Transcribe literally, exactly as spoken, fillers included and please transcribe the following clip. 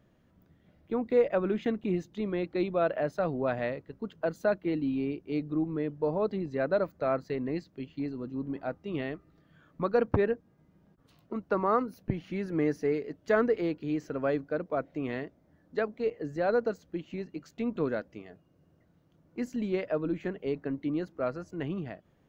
क्योंकि एवोल्यूशन की हिस्ट्री में कई बार ऐसा हुआ है कि कुछ अरसा के लिए एक ग्रुप में बहुत ही ज़्यादा रफ्तार से नई स्पीशीज़ वजूद में आती हैं, मगर फिर उन तमाम स्पीशीज़ में से चंद एक ही सर्वाइव कर पाती हैं, जबकि ज़्यादातर स्पीशीज़ एक्सटिंक्ट हो जाती हैं। इसलिए एवोल्यूशन एक कंटिन्यूस प्रोसेस नहीं है।